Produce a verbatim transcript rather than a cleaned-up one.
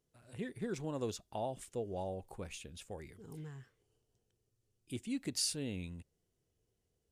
uh, here, here's one of those off-the-wall questions for you. Oh, my. If you could sing